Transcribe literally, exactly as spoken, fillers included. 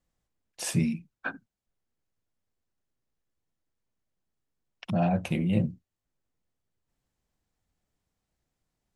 Sí. Ah, qué bien.